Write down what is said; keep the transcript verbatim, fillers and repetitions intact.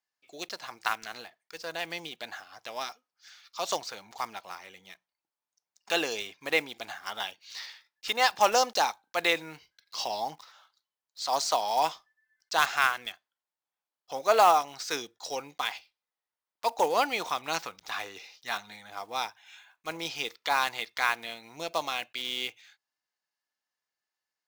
กูก็จะทำตามนั้นแหละก็จะได้ไม่มีปัญหาแต่ว่าเขาส่งเสริมความหลากหลายอะไรเงี้ยก็เลยไม่ได้มีปัญหาอะไรทีเนี้ยพอเริ่มจากประเด็นของสสจาฮานเนี่ยผมก็ลองสืบค้นไปปรากฏว่ามันมีความน่าสนใจอย่างหนึ่งนะครับว่ามันมีเหตุการณ์เหตุการณ์หนึ่งเมื่อประมาณปี